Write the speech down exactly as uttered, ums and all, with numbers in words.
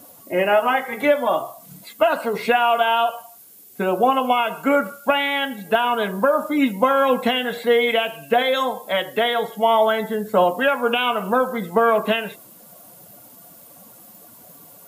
And I'd like to give a special shout out to one of my good friends down in Murfreesboro, Tennessee. That's Dale at Dale Small Engine. So if you're ever down in Murfreesboro, Tennessee,